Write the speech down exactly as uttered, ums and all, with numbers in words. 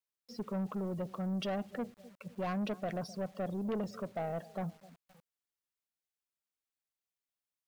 si conclude con Jack che piange per la sua terribile scoperta.